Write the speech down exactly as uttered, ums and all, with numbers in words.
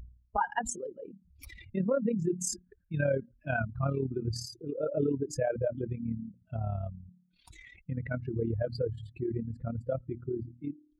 But absolutely. It's one of the things that's, you know, um, kind of a little bit of a, a little bit sad about living in um, in a country where you have social security and this kind of stuff, because it